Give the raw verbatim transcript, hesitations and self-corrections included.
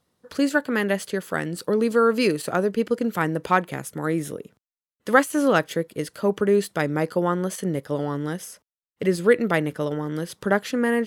Please recommend us to your friends or leave a review so other people can find the podcast more easily. The Rest is Electric is co-produced by Michael Wanless and Nicola Wanless. It is written by Nicola Wanless, production managed